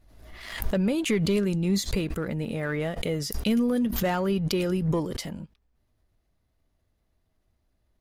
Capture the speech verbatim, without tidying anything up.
The major daily newspaper in the area is Inland Valley Daily Bulletin.